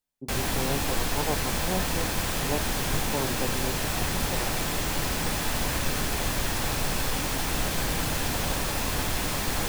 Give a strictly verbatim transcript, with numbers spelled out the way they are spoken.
Wyczująca rozmowa zaczęła się, jak w swoim gabinecie komputerowym.